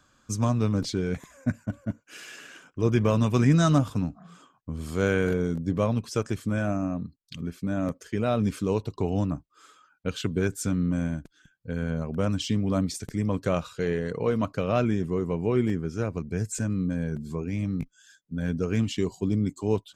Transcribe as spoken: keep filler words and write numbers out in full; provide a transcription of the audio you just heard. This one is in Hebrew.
זמן באמת שלא דיברנו, אבל הנה אנחנו. ודיברנו קצת לפני, ה... לפני התחילה על נפלאות הקורונה. איך שבעצם uh, uh, הרבה אנשים אולי מסתכלים על כך, uh, אוי מה קרה לי ואוי ובוי לי וזה, אבל בעצם uh, דברים נהדרים שיכולים לקרות